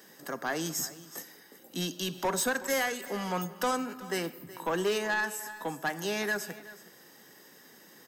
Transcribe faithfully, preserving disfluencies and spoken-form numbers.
nuestro país. Y, y por suerte hay un montón de colegas, compañeros